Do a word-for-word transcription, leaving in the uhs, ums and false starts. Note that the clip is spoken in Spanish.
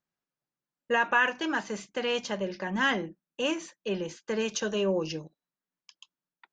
La parte más estrecha del canal es el estrecho de Hoyo.